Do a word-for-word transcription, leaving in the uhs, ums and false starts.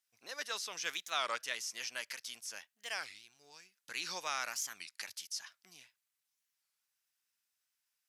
Nevedel som, že vytvárate aj snežné krtince. Drahý môj. Prihovára sa mi krtica. Nie.